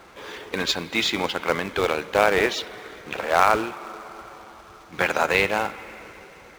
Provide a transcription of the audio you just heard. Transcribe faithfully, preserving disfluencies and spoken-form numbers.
En el Santísimo Sacramento del altar es real, verdadera,